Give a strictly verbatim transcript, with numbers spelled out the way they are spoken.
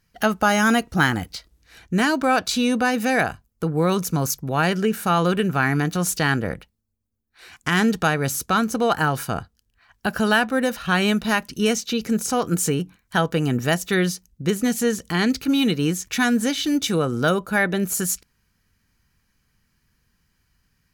of Bionic Planet. Now brought to you by Verra, the world's most widely followed environmental standard. And by Responsible Alpha, a collaborative high-impact E S G consultancy helping investors, businesses, and communities transition to a low-carbon system.